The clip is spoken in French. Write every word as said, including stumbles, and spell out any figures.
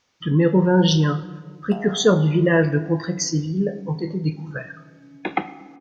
De Mérovingiens, précurseurs du village de Contrexéville, ont été découverts.